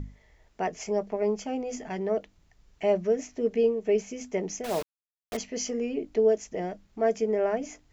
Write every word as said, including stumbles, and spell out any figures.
But Singaporean Chinese are not averse to being racist themselves, especially towards the marginalized